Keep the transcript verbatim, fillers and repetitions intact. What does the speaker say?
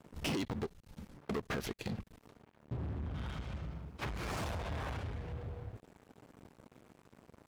capable of a perfect king.